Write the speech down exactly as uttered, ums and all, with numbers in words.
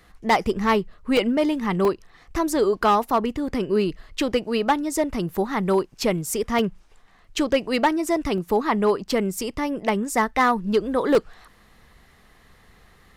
Đại Thịnh hai, huyện Mê Linh, Hà Nội. Tham dự có Phó Bí thư Thành ủy, Chủ tịch Ủy ban Nhân dân thành phố Hà Nội Trần Sĩ Thanh. Chủ tịch Ủy ban Nhân dân thành phố Hà Nội Trần Sĩ Thanh đánh giá cao những nỗ lực